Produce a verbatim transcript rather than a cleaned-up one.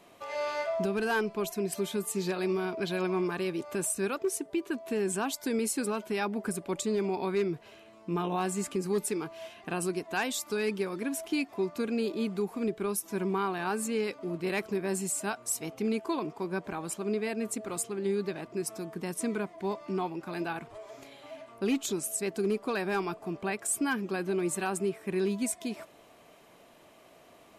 Dobar dan, poštovani slušalci, želim, želim vam Marija Vitas. Vjerojatno se pitate zašto emisiju Zlata jabuka započinjemo ovim maloazijskim zvucima. Razlog je taj što je geografski, kulturni i duhovni prostor Male Azije u direktnoj vezi sa Svetim Nikolom, koga pravoslavni vernici proslavljaju devetnaestog decembra po novom kalendaru. Ličnost Svetog Nikole je veoma kompleksna, gledano iz raznih religijskih,